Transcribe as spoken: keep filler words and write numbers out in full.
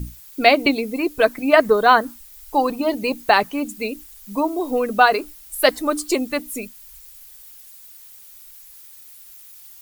ਮੈਂ ਡਿਲੀਵਰੀ ਪ੍ਰਕਿਰਿਆ ਦੌਰਾਨ ਕੋਰੀਅਰ ਦੇ ਪੈਕੇਜ ਦੇ ਗੁੰਮ ਹੋਣ ਬਾਰੇ ਸੱਚਮੁੱਚ ਚਿੰਤਤ ਸੀ।